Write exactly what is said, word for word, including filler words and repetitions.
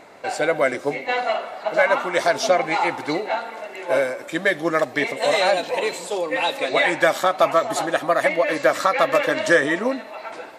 السلام عليكم. على كل حال الشهر يبدو كما يقول ربي في القرآن، وإذا خاطب بسم الله الرحمن الرحيم وإذا خاطبك الجاهلون